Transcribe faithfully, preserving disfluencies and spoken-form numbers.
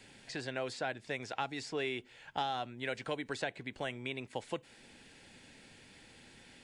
X's and O's side of things, obviously, um, you know, Jacoby Brissett could be playing meaningful football.